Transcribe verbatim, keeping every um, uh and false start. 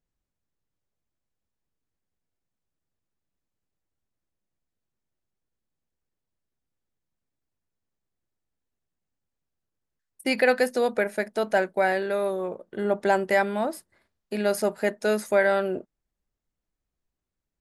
Sí, creo que estuvo perfecto tal cual lo, lo planteamos y los objetos fueron